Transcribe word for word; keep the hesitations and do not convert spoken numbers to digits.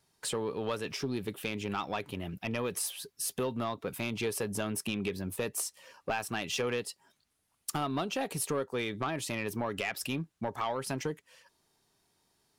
Or was it truly Vic Fangio not liking him? I know it's spilled milk, but Fangio said zone scheme gives him fits. Last night showed it. Uh, Munchak, historically, my understanding is more gap scheme, more power-centric.